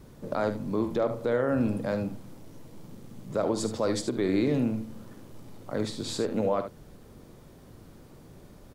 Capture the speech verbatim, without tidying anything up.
I moved up there, and, and that was the place to be, and I used to sit and watch